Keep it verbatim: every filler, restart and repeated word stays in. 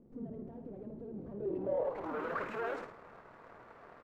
fundamental que vayamos todos buscando el mismo objetivo. El objetivo es